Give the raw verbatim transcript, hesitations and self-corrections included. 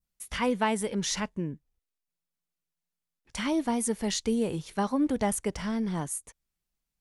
Teilweise im Schatten. Teilweise verstehe ich, warum du das getan hast.